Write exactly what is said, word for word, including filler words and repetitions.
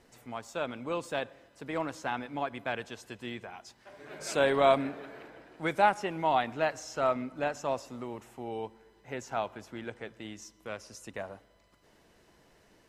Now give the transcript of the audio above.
for my sermon. Will said, to be honest, Sam, it might be better just to do that. So um, with that in mind, let's, um, let's ask the Lord for his help as we look at these verses together.